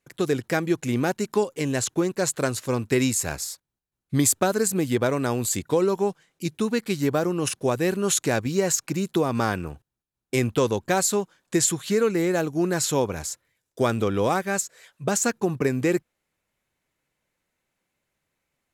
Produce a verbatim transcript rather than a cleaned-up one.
impacto del cambio climático en las cuencas transfronterizas. Mis padres me llevaron a un psicólogo y tuve que llevar unos cuadernos que había escrito a mano. En todo caso, te sugiero leer algunas obras. Cuando lo hagas, vas a comprender